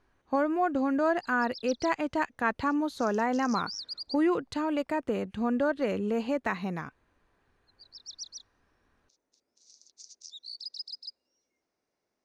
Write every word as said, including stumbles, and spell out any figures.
ᱦᱚᱲᱢᱚ ᱰᱷᱚᱸᱰᱚᱨ ᱟᱨ ᱮᱴᱟᱜ ᱮᱴᱟᱜ ᱠᱟᱴᱷᱟᱢᱳ ᱥᱚᱞᱟᱭ ᱞᱟᱢᱟ ᱦᱩᱭᱩᱜ ᱴᱷᱟᱣ ᱞᱮᱠᱟᱛᱮ ᱰᱷᱚᱸᱰᱚᱨ ᱨᱮ ᱞᱮᱦᱮ ᱛᱟᱦᱮᱸᱱᱟ ᱾